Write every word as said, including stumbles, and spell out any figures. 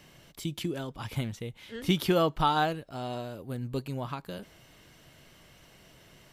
T Q L, I can't even say it. Mm-hmm. T Q L Pod uh, when booking Oaxaca.